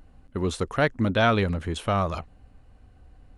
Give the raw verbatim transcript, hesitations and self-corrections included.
It was the cracked medallion of his father.